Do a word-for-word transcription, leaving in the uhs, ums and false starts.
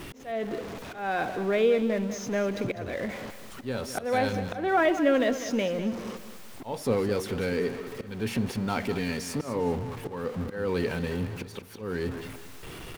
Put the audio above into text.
said uh, rain and snow together. Yes. Otherwise, otherwise known as Snain. Also yesterday, in addition to not getting any snow, or barely any, just a flurry,